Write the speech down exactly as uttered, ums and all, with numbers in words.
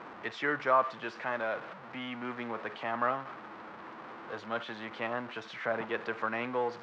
it's your job to just kind of be moving with the camera as much as you can, just to try to get different angles,